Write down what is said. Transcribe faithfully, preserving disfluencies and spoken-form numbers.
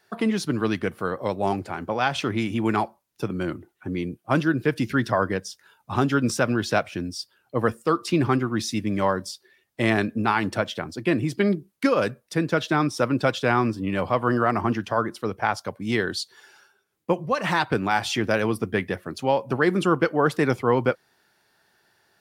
Mark Andrews has been really good for a long time, but last year he he went out to the moon. I mean, one hundred fifty-three targets, one hundred seven receptions, over thirteen hundred receiving yards, and nine touchdowns. Again, he's been good, ten touchdowns, seven touchdowns, and, you know, hovering around one hundred targets for the past couple of years. But what happened last year that it was the big difference? Well, the Ravens were a bit worse. They had to throw a bit